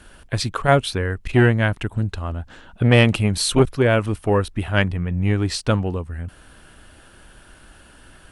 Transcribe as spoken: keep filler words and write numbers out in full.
As he crouched there, peering after Quintana, a man came swiftly out of the forest behind him and nearly stumbled over him.